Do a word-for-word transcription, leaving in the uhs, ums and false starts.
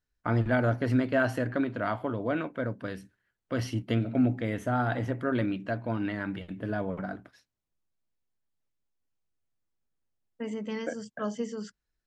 A mí la verdad es que sí me queda cerca mi trabajo, lo bueno, pero pues, pues sí tengo como que esa, ese problemita con el ambiente laboral, pues. Pues sí tiene sus pros y sus